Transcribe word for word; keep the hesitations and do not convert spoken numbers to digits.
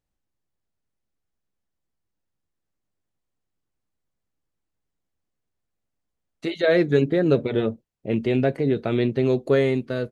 Sí, ya es, yo entiendo, pero entienda que yo también tengo cuentas,